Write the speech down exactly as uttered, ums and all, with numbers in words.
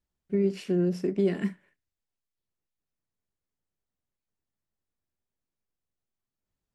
不鱼吃随便。